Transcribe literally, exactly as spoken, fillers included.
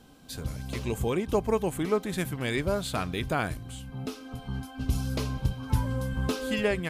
κυκλοφορεί το πρώτο φύλλο της εφημερίδας Sunday Times. χίλια εννιακόσια